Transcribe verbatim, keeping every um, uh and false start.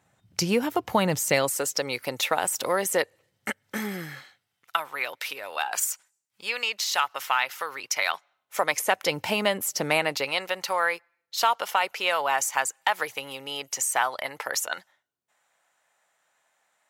Do you have a point of sale system you can trust, or is it a real P O S? You need Shopify for retail. From accepting payments to managing inventory, Shopify P O S has everything you need to sell in person.